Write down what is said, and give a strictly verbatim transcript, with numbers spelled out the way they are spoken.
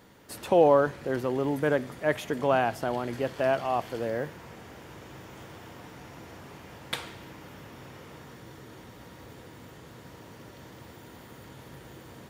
It's tore. There's a little bit of extra glass. I want to get that off of there.